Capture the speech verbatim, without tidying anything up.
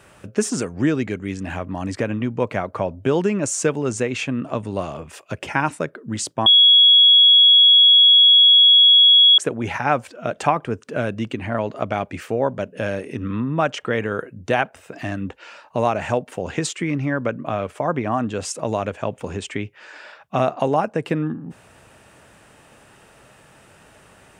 This is a really good reason to have him on. He's got a new book out called Building a Civilization of Love, a Catholic Response. That we have uh, talked with uh, Deacon Harold about before, but uh, in much greater depth and a lot of helpful history in here, but uh, far beyond just a lot of helpful history. Uh, a lot that can